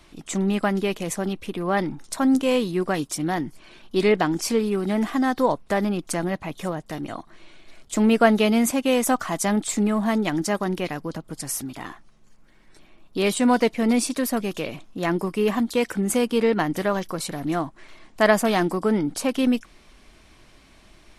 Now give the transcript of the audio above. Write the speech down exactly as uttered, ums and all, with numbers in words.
중미 관계 개선이 필요한 천 개의 이유가 있지만 이를 망칠 이유는 하나도 없다는 입장을 밝혀왔다며 중미 관계는 세계에서 가장 중요한 양자 관계라고 덧붙였습니다. 이에 슈머 대표는 시 주석에게 양국이 함께 금세기를 만들어갈 것이라며 따라서 양국은 책임 있고